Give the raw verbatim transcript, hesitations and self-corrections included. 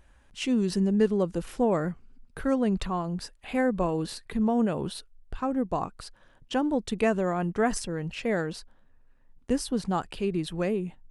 shoes in the middle of the floor, curling tongs, hair bows, kimonos, powder box, jumbled together on dresser and chairs. This was not Katie's way.